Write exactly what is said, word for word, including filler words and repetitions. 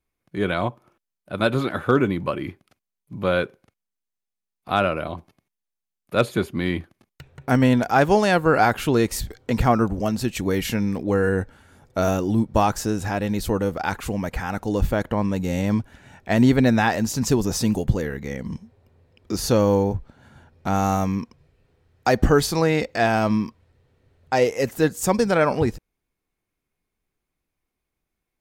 you know, and that doesn't hurt anybody. But I don't know. That's just me. I mean, I've only ever actually ex- encountered one situation where uh, loot boxes had any sort of actual mechanical effect on the game. And even in that instance, it was a single player game. So um, I personally am, I it's, it's something that I don't really think